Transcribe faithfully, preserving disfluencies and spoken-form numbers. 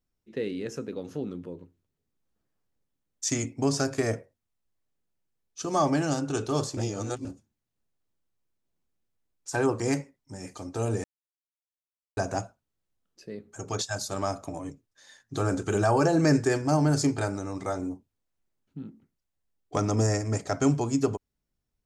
¿viste? Y eso te confunde un poco. Sí, vos sabés que yo más o menos dentro de todo, sí, onda, salvo que me descontrole plata, Sí. pero puede ya ser más como dolente. Pero laboralmente, más o menos siempre ando en un rango. Mm. Cuando me, me escapé un poquito